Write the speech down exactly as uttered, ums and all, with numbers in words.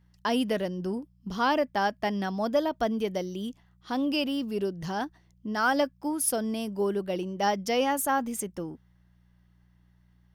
ಐದರಂದು ಭಾರತ ತನ್ನ ಮೊದಲ ಪಂದ್ಯದಲ್ಲಿ ಹಂಗೆರಿ ವಿರುದ್ಧ ನಾಲ್ಕು-ಸೊನ್ನೆ ಗೋಲುಗಳಿಂದ ಜಯ ಸಾಧಿಸಿತು.